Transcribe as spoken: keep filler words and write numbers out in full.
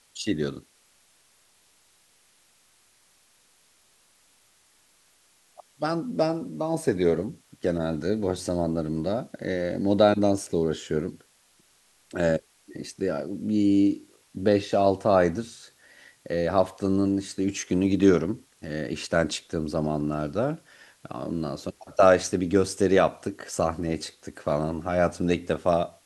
Bir şey diyordun. Ben ben dans ediyorum genelde boş zamanlarımda. Ee, modern dansla uğraşıyorum. Ee, işte ya bir beş altı aydır e, haftanın işte üç günü gidiyorum e, işten çıktığım zamanlarda. Ondan sonra hatta işte bir gösteri yaptık, sahneye çıktık falan. Hayatımda ilk defa